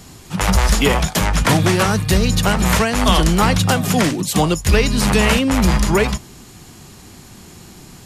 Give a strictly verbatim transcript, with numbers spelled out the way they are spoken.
Yeah. Oh, we are daytime friends uh. and nighttime fools. Wanna play this game? You break